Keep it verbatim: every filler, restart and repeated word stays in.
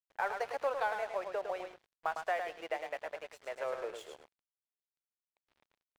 আৰু তেখেতৰ কাৰণে হয়তো মই মাষ্টাৰ ডিগ্ৰীত আহি মেথামেটিক্স মেজৰ লৈছো